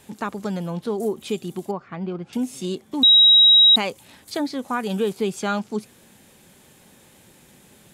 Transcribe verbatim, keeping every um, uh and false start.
大部分的农作物却敌不过寒流的侵袭。路菜像是花莲瑞穗乡富。